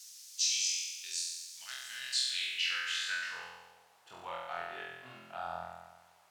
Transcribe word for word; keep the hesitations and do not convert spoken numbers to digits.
cheap is my parents made Church Central to what I did. Mm. Uh,